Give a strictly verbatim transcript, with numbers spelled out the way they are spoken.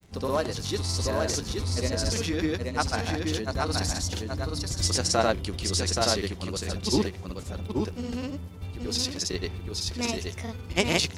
Olha, isso, olha, é surgir a partir da você sabe que o que você sabe que quando você é adulto, quando você é adulto, que você se receber, que você se receber. Médica.